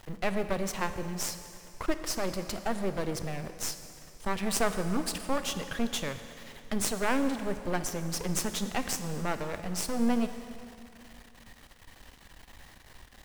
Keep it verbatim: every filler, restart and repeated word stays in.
and everybody's happiness, quick-sighted to everybody's merits, thought herself a most fortunate creature, and surrounded with blessings in such an excellent mother and so many